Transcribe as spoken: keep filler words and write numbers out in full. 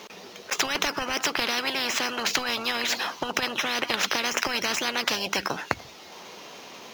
Zuetako batzuk erabili izan duzue inoiz OpenTrad euskarazko idazlanak egiteko.